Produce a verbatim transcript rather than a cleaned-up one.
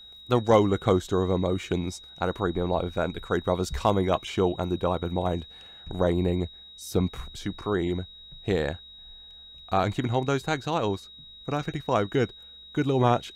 the roller coaster of emotions at a premium live event. The Creed brothers coming up short and the Diamond Mine reigning some supreme here. Uh, and keeping hold of those tag titles for nine fifty-five. Good. Good little match.